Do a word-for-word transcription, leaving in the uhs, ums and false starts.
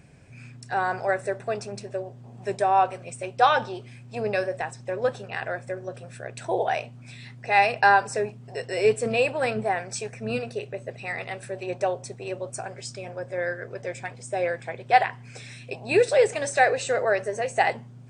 Um, or if they're pointing to the, the dog and they say doggy, you would know that that's what they're looking at, or if they're looking for a toy. Okay, um, so it's enabling them to communicate with the parent and for the adult to be able to understand what they're, what they're trying to say or try to get at. It usually is going to start with short words, as I said.